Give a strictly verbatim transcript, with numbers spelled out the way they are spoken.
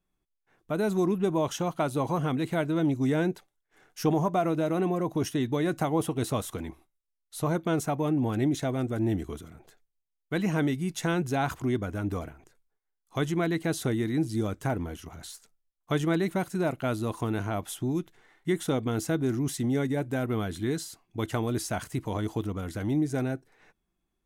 بعد از ورود به باغچه قزاق‌ها حمله کرده و میگویند شماها برادران ما را کشتید، باید تقاص و قصاص کنیم. صاحب منصبان مانع میشوند و نمیگذارند. ولی همگی چند زخم روی بدن دارند. حاجی ملک از سایرین زیادتر مجروح است. حاجی ملک وقتی در قزاقخانه حبس بود، یک صاحب منصب روسی میآید در به مجلس، با کمال سختی پاهای خود را بر زمین میزند